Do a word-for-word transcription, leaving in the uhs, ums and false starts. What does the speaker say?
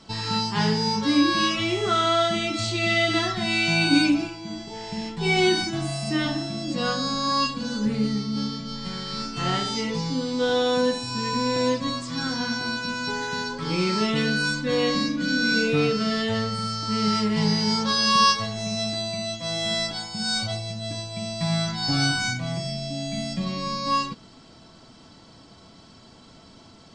and the only tune I hear is the sound of the wind as it blows through the town. Leave it spin, leave it spin.